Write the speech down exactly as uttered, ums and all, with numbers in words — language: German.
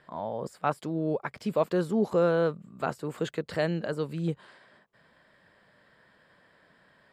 aus? Warst du aktiv auf der Suche? Warst du frisch getrennt? Also wie